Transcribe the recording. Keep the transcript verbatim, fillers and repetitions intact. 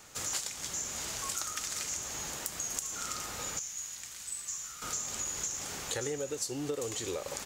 කැලේ මැද සුන්දර ඔන්චිල්ලාවක්.